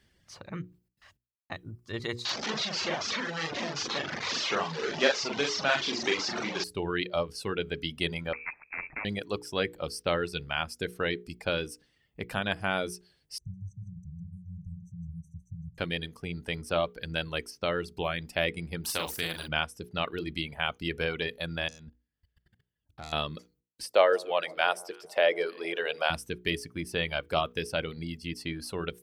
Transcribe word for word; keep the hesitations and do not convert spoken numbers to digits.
So, um, it, it's stronger. Yeah, so this match is basically the story of sort of the beginning of, it looks like, of Stars and Mastiff, right? Because it kind of has come in and clean things up, and then like Stars blind tagging himself in and Mastiff not really being happy about it, and then um Stars wanting Mastiff to tag out later and Mastiff basically saying, I've got this, I don't need you to, sort of